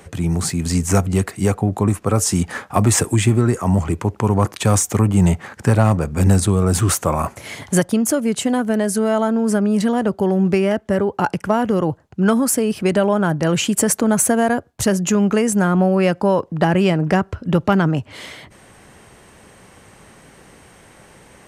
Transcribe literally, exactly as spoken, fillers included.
Prý musí vzít zavděk jakoukoliv prací, aby se uživili a mohli podporovat část rodiny, která ve Venezuele zůstala. Zatímco většina Venezuelanů zamířila do Kolumbie, Peru a Ekvádoru, mnoho se jich vydalo na delší cestu na sever přes džungli známou jako Darien Gap do Panamy.